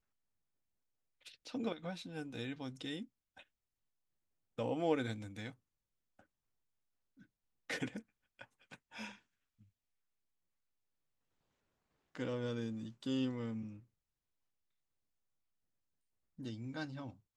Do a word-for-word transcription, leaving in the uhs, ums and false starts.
천구백팔십 년대 일본 게임? 너무 오래됐는데요? 그래? 그러면은 이 게임은 이제 인간형.